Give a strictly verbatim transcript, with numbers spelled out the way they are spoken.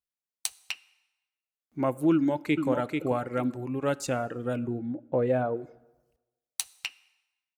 Mavul mokiko rakwar, rambulu, rachar, ralum, oyaw